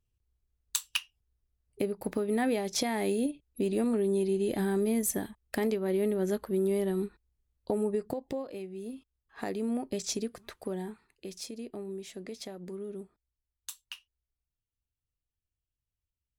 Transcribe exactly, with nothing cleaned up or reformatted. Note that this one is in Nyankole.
Ebikopo bina bya chai biri omu runyiriri aha meeza kandi bariyo nibaza kubinyweramu. Omu bikopo ebi harimu ekirikutukura ekiri omu maisho g'ekya bururu.